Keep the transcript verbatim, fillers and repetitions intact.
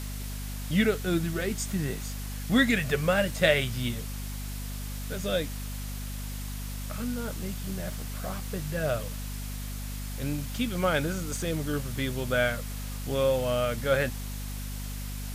You don't own the rights to this. We're gonna demonetize you. That's like, I'm not making that for profit though. And keep in mind, this is the same group of people that will uh, go ahead